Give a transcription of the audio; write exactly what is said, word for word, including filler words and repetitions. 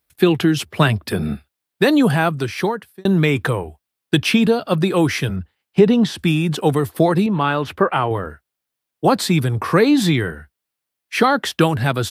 filters plankton. Then you have the short-fin mako, the cheetah of the ocean, hitting speeds over forty miles per hour. What's even crazier? Sharks don't have a